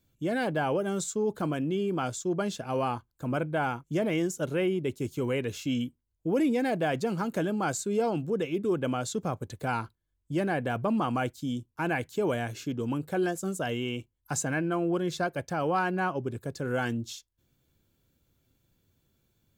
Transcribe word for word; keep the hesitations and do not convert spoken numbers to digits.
Yana da waɗansu kamanni masu ban sha'awa, kamar da yanayin tsirrai da ke kewaye da shi. Wurin yana da jan hankalin masu yawon buɗe ido da masu fafutuka. Yana da ban mamaki, ana kewaya shi domin kallon tsuntsaye a sanannen wurin shaƙatawa na Obudu Cattle Ranch.